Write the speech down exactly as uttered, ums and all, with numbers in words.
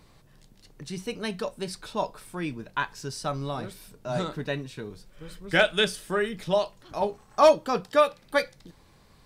Do you think they got this clock free with AXA Sun Life uh, credentials? Where's, where's Get that? this free clock! Oh, oh, God, God, quick!